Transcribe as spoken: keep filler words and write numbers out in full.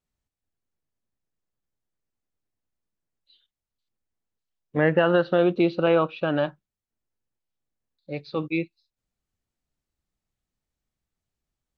मेरे ख्याल से इसमें भी तीसरा ही ऑप्शन है। एक सौ बीस।